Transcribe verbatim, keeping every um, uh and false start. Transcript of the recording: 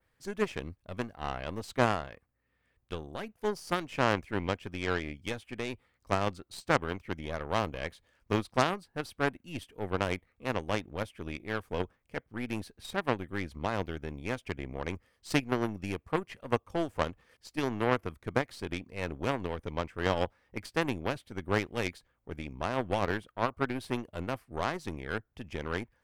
edition of An Eye on the Sky. Delightful sunshine through much of the area yesterday, clouds stubborn through the Adirondacks. Those clouds have spread east overnight, and a light westerly airflow kept readings several degrees milder than yesterday morning, signaling the approach of a cold front still north of Quebec City and well north of Montreal, extending west to the Great Lakes, where the mild waters are producing enough rising air to generate